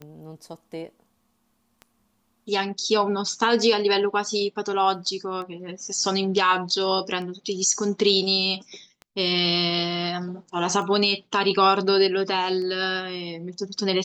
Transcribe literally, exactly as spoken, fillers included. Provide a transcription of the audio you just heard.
non so te. Sì, anch'io ho un nostalgico a livello quasi patologico, che se sono in viaggio prendo tutti gli scontrini, e ho la saponetta, ricordo dell'hotel, e metto tutto nelle